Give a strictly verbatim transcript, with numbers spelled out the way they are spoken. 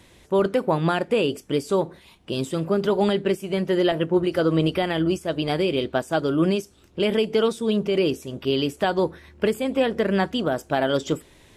Porte, Juan Marte, expresó que en su encuentro con el presidente de la República Dominicana, Luis Abinader, el pasado lunes, le reiteró su interés en que el Estado presente alternativas para los choferes